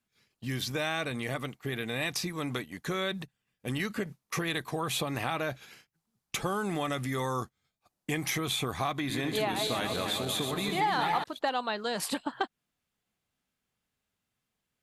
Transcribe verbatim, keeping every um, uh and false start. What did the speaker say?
use that, and you haven't created an Etsy one, but you could. And you could create a course on how to turn one of your interests or hobbies into yeah, a side yeah. hustle. So what do you yeah, do? Yeah, I'll put that on my list.